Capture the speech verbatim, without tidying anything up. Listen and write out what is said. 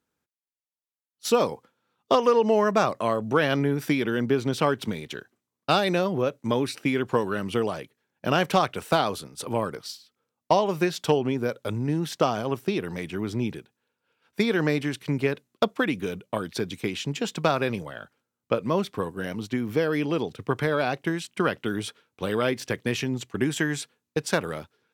So, a little more about our brand new theater and business arts major. I know what most theater programs are like, and I've talked to thousands of artists. All of this told me that a new style of theater major was needed. Theater majors can get a pretty good arts education just about anywhere, but most programs do very little to prepare actors, directors, playwrights, technicians, producers, et cetera